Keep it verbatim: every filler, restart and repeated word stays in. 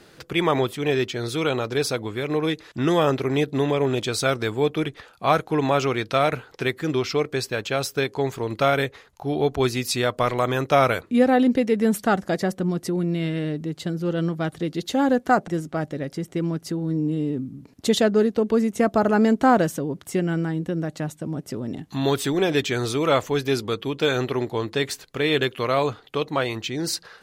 Prima moțiune de cenzură în adresa guvernului nu a întrunit numărul necesar de voturi, arcul majoritar trecând ușor peste această confruntare cu opoziția parlamentară. Era limpede din start că această moțiune de cenzură nu va trece. Ce a arătat dezbaterea acestei moțiuni? Ce și-a dorit opoziția parlamentară să obțină înaintând această moțiune? Moțiunea de cenzură a fost dezbătută într-un context preelectoral tot mai încins,